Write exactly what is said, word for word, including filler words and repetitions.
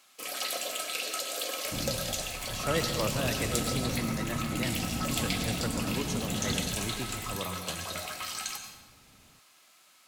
Això és cosa que tots innocentment aspirem, sense ser reconeguts segons gaires polítics a favor o en contra.